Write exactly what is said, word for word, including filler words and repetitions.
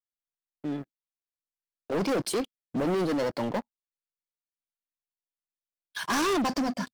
응. 어디였지? 몇 년 전에 갔던 거? 아, 맞다, 맞다.